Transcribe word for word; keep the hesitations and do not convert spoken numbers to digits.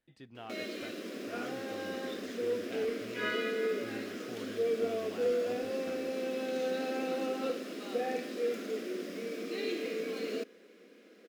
did not expect that.